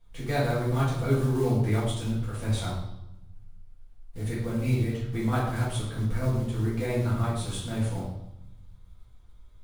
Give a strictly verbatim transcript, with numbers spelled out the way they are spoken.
Together we might have overruled the obstinate professor. If it were needed, we might perhaps have compelled him to regain the heights of Snowfall.